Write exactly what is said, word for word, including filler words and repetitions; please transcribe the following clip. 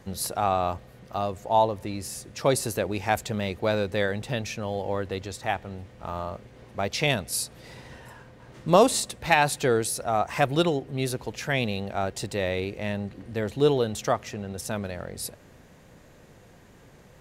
Uh, of all of these choices that we have to make, whether they're intentional or they just happen uh, by chance. Most pastors uh, have little musical training uh, today, and there's little instruction in the seminaries.